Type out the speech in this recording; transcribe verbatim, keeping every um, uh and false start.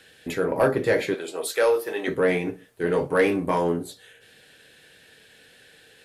internal architecture. There's no skeleton in your brain. There are no brain bones.